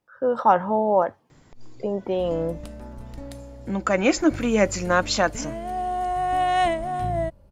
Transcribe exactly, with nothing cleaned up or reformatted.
คือขอโทษจริงๆНу, конечно, приятельно общаться.